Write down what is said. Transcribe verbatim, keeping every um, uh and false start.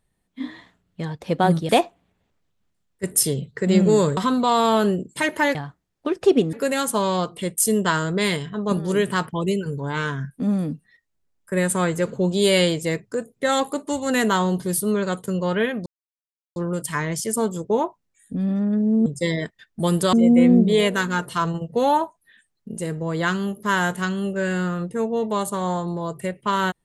야, 응, 대박이야. 네? 그치. 음, 그리고 한번 팔팔 야, 꿀팁 있네. 끓여서 데친 다음에 한번 물을 음, 다 버리는 거야. 음, 그래서 이제 고기에 이제 끝뼈, 끝부분에 나온 불순물 같은 거를 물로 잘 씻어주고, 음, 이제 먼저 이제 음, 냄비에다가 담고, 이제 뭐 양파, 당근, 표고버섯, 뭐 대파,